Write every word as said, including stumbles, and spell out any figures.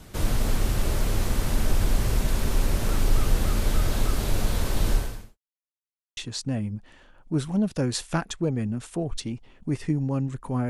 Name was one of those fat women of forty with whom one required